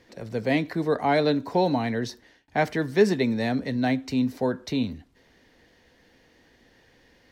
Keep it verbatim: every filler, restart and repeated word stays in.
of the Vancouver Island coal miners after visiting them in nineteen fourteen.